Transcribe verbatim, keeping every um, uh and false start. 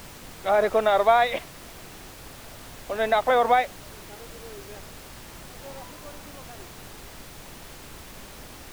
Gak ada konar baik. Konar nak lewat baik.